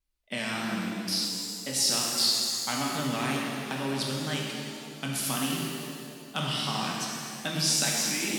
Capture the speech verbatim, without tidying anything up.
and it sucks. I'm not gonna lie, I've always been like, I'm funny, I'm hot, I'm sexy,